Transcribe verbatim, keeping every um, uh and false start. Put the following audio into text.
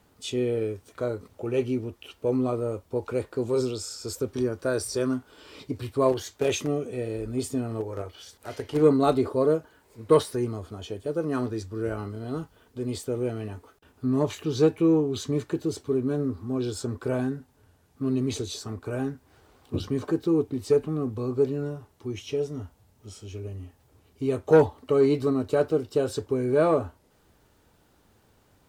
че така, колеги от по-млада, по-крехка възраст са стъпили на тази сцена и при това успешно е наистина много радост. А такива млади хора доста има в нашия театър, няма да изброяваме имена, да не изтървеме някой. Но общо взето усмивката, според мен, може да съм краен, но не мисля, че съм краен. Усмивката от лицето на българина поизчезна, за съжаление. И ако той идва на театър, тя се появява,